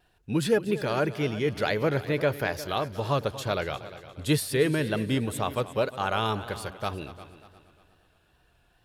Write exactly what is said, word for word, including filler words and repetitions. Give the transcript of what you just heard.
مجھے اپنی کار کے لیے ڈرائیور رکھنے کا فیصلہ بہت اچھا لگا جس سے میں لمبی مسافت پر آرام کر سکتا ہوں۔